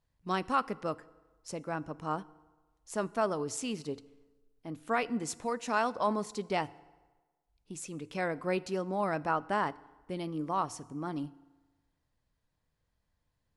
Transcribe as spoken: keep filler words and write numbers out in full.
"My pocketbook," said Grandpapa. "Some fellow has seized it, and frightened this poor child almost to death. He seemed to care a great deal more about that than any loss of the money."